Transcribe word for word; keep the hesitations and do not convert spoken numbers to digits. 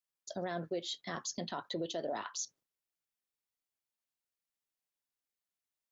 around which apps can talk to which other apps.